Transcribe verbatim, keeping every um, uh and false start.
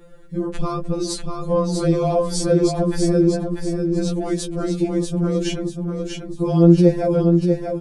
Your papa's causing offense, offense, his voice breaking, emotion, emotion, gone to heaven, to heaven.